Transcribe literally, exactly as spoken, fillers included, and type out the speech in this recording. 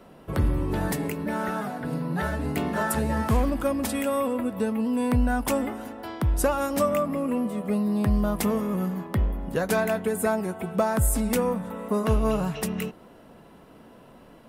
Come come to you with the moon nako. Sango mulungi gwenyimako. Jagala twesange kubasi yo.